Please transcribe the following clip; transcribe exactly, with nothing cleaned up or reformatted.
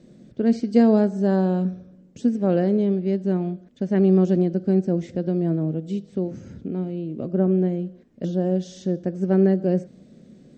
która się działa za przyzwoleniem, wiedzą, czasami może nie do końca uświadomioną rodziców, no i ogromnej rzeszy tak zwanego